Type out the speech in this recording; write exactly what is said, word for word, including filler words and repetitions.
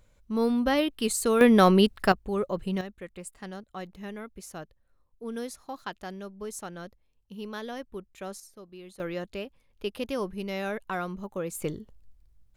মুম্বাইৰ কিশোৰ নমিত কাপুৰ অভিনয় প্ৰতিষ্ঠানত অধ্যয়নৰ পিছত ঊনৈছ শ সাতান্নব্বৈ চনত হিমালয় পুত্ৰস ছবিৰ জৰিয়তে তেখেতে অভিনয়ৰ আৰম্ভ কৰিছিল।